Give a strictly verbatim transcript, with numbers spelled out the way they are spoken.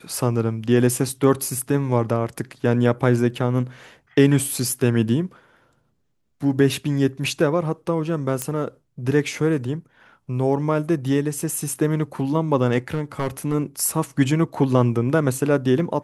sanırım. D L S S dört sistemi vardı artık. Yani yapay zekanın en üst sistemi diyeyim. Bu beş bin yetmişte var. Hatta hocam ben sana direkt şöyle diyeyim. Normalde D L S S sistemini kullanmadan ekran kartının saf gücünü kullandığında mesela diyelim